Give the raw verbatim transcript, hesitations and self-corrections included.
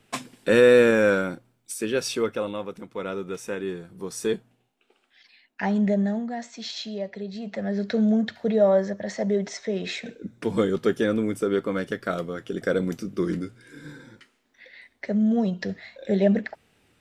É... Você já assistiu aquela nova temporada da série Você? Ainda não assisti, acredita? Mas eu tô muito curiosa pra saber o desfecho. Pô, eu tô querendo muito saber como é que acaba. Aquele cara é muito doido. Fica muito. Eu lembro que